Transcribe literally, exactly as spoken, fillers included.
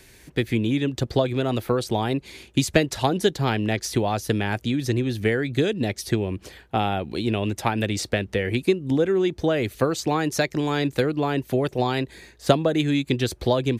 if you need him to plug him in on the first line. He spent tons of time next to Austin Matthews, and he was very good next to him, uh, you know, in the time that he spent there. He can literally play first line, second line, third line, fourth line, somebody who you can just plug him